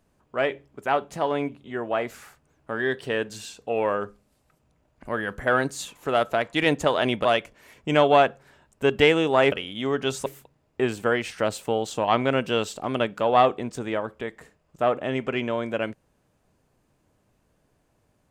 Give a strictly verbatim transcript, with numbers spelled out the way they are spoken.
right? Without telling your wife or your kids or or your parents, for that fact. You didn't tell anybody, like, you know what, the daily life, you were just, like, is very stressful, so I'm going to just, I'm going to go out into the Arctic without anybody knowing that I'm